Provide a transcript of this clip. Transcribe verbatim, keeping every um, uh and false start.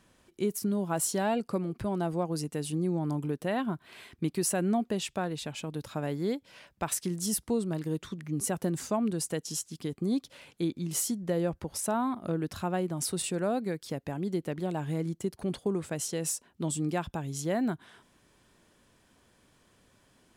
ethno-raciale, comme on peut en avoir aux États-Unis ou en Angleterre, mais que ça n'empêche pas les chercheurs de travailler parce qu'ils disposent malgré tout d'une certaine forme de statistiques ethniques. Et ils citent d'ailleurs pour ça euh, le travail d'un sociologue qui a permis d'établir la réalité de contrôle au faciès dans une gare parisienne.